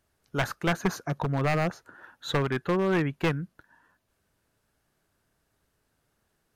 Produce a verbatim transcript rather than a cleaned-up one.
Las clases acomodadas, sobre todo de Viken,